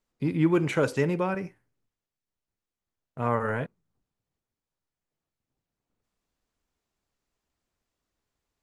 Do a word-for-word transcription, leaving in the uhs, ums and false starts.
You, you wouldn't trust anybody? All right.